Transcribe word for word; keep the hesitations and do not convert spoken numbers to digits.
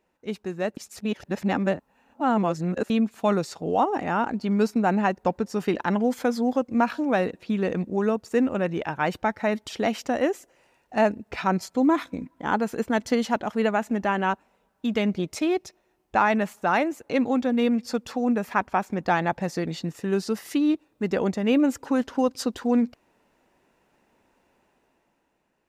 Ich besetze Zwiebeln im volles Rohr, ja. Die müssen dann halt doppelt so viel Anrufversuche machen, weil viele im Urlaub sind oder die Erreichbarkeit schlechter ist. Äh, kannst du machen. Ja, das ist natürlich, hat auch wieder was mit deiner Identität, deines Seins im Unternehmen zu tun. Das hat was mit deiner persönlichen Philosophie, mit der Unternehmenskultur zu tun.